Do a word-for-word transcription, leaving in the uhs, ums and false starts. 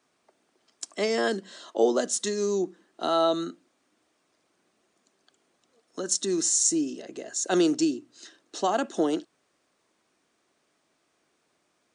And, oh, let's do, um, let's do C, I guess. I mean D. Plot a point